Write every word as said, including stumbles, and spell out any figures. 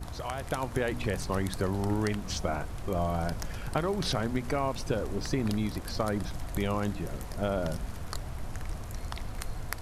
So I had that on V H S and I used to rinse that. Like, and also in regards to well, seeing the music saves behind you, uh,